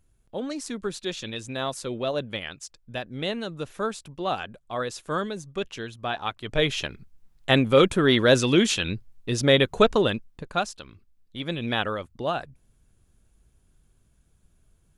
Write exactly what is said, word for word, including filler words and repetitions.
Only superstition is now so well advanced that men of the first blood are as firm as butchers by occupation, and votary resolution is made equivalent to custom, even in matter of blood.